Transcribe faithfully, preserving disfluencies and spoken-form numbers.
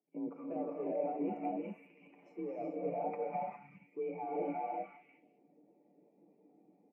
incredibly tight. Two elsewhere. We have